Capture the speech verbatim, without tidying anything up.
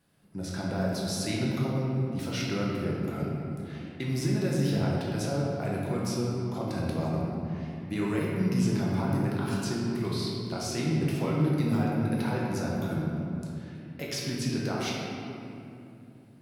Und es kann daher zu Szenen kommen, die verstörend wirken können. Im Sinne der Sicherheit deshalb eine kurze Content-Warnung. Wir raten diese Kampagne mit achtzehn plus, da Szenen mit folgenden Inhalten enthalten sein können. Explizite Darstellung.